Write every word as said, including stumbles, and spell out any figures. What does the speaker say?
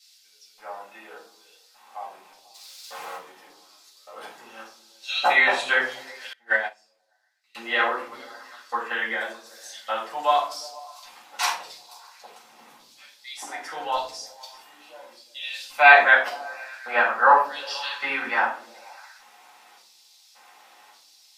John Deere, probably. Probably too. Yeah. John Deere's dirt, grass. And yeah, we're we're here, guys. Uh, toolbox. Basically, toolbox. Fact that we got a girlfriend. We got.